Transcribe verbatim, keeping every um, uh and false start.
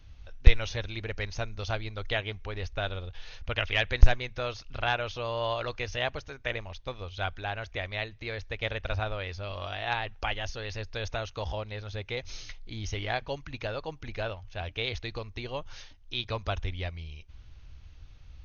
de no ser libre pensando, sabiendo que alguien puede estar... Porque al final pensamientos raros o lo que sea, pues tenemos todos. O sea, plan, hostia, mira el tío este que retrasado es, o ah, el payaso es esto, está los cojones, no sé qué. Y sería complicado, complicado. O sea, que estoy contigo y compartiría mi...